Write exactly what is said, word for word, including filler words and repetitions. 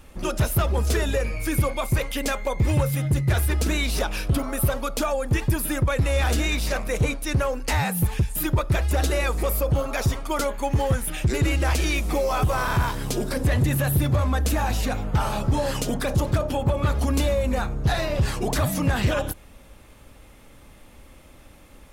Not just how I'm feeling. Fizo ba faking up a bullshit tikasipisha. Tumisango twawo ndituzimba neahisha. They hating on us. Siba katalevo so munga shikuru kumunzi. Nili na ego aba. Ukatandiza siba matasha. Ukatoka poba makunena. Ukafuna help.